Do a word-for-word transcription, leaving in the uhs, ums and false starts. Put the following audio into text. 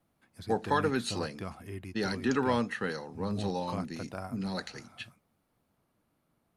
or part of its length, the Iditarod Trail runs along the Unalakleet.